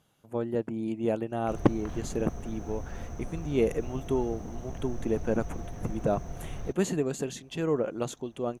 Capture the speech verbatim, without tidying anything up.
voglia di di allenarti e di essere attivo e quindi è è molto molto utile per la produttività. E poi se devo essere sincero l l'ascolto an